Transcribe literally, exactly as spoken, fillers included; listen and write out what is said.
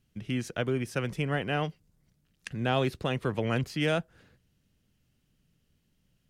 He's, I believe he's seventeen right now. Now he's playing for Valencia.